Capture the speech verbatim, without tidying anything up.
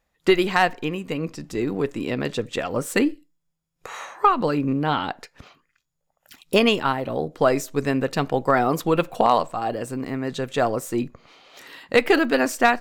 Did he have anything to do with the image of jealousy? Probably not. Any idol placed within the temple grounds would have qualified as an image of jealousy. It could have been a statue